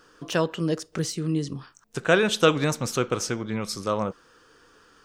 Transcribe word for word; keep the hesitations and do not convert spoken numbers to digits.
началото на експресионизма. Така ли, че тази година сме сто и петдесет години от създаването?